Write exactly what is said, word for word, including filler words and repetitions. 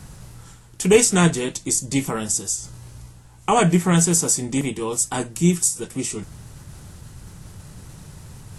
Today's nugget is differences. Our differences as individuals are gifts that we should